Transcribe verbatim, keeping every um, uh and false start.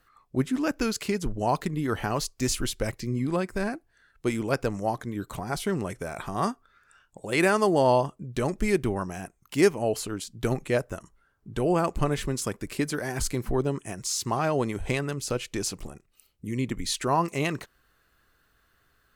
Would you let those kids walk into your house disrespecting you like that? But you let them walk into your classroom like that, huh? Lay down the law. Don't be a doormat. Give ulcers. Don't get them. Dole out punishments like the kids are asking for them and smile when you hand them such discipline. You need to be strong and